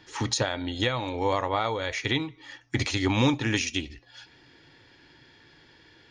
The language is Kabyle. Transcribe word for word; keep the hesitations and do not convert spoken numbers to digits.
ألف وتسعمية وأربعة وعشرين ديك تجمونت الجديد.